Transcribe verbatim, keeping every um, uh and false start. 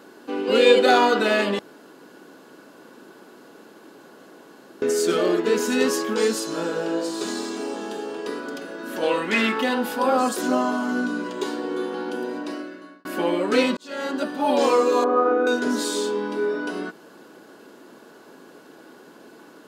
without any. So this is Christmas, for weak and for strong, for rich and the poor ones.